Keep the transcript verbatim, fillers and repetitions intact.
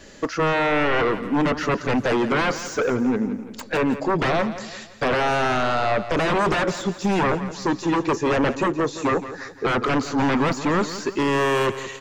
Mucho, mucho treinta y dos en Cuba para, para ayudar a su tío, su tío que se llama Teodosio, eh, con sus negocios. Y